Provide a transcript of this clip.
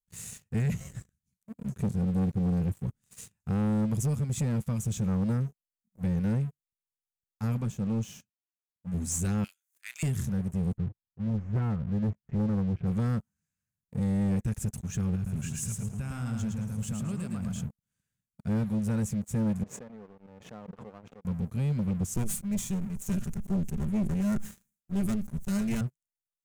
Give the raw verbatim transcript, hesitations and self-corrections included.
אוקיי, זה מדבר לי כמובן הרפואה. המחזור החמישי היה הפרסה של העונה, בעיניי. ארבע שלוש, מוזר. איך להגדיר אותו? מוזר, לנס ציונה במושבה. הייתה קצת תחושה, אולי אפילו של סרטה, שהייתה תחושה, לא יודע מה היה שם. היה גונזלס עם צמד וסניור עם שער בכורה שלו בבוגרים, אבל בסוף מי שניצח את הפועל תל אביב היה לבן קוטליה,